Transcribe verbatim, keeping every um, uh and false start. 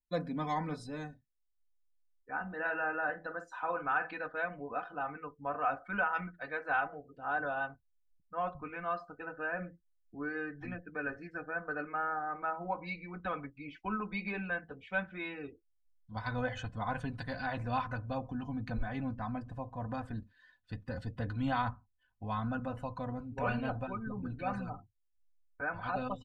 لك دماغه عامله ازاي؟ يا عم لا لا لا، انت بس حاول معاه كده فاهم، وابقى اخلع منه في مره، قفله يا عم في اجازه يا عم، وتعالوا يا عم نقعد كلنا اصلا كده فاهم، والدنيا تبقى لذيذه فاهم، بدل ما ما هو بيجي وانت ما بتجيش، كله بيجي الا انت، مش فاهم في ايه. تبقى حاجه وحشه، تبقى عارف انت كده قاعد لوحدك بقى وكلكم متجمعين وانت عمال تفكر بقى في ال... في الت... في التجميعه، وعمال بقى تفكر بقى انت بقول هناك لك بقى كله تعمل كذا. متجمع فاهم، حاجه حتى